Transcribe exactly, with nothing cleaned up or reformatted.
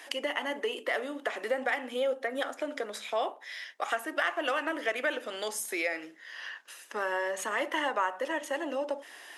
كده انا اتضايقت قوي، وتحديدا بقى ان هي والتانية اصلا كانوا صحاب، وحسيت بقى عارفه اللي هو انا الغريبه اللي في النص يعني. فساعتها بعت لها رساله اللي هو طب